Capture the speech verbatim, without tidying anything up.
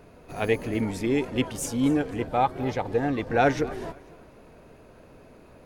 Avec les musées, les piscines, les parcs, les jardins, les plages.